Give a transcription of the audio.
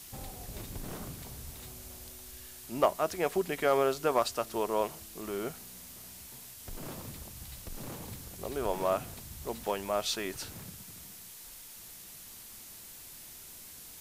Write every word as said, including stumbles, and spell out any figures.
Na, hát igen, futni kell, mert ez Devastatorról lő. Na, mi van már? Robbanj már szét.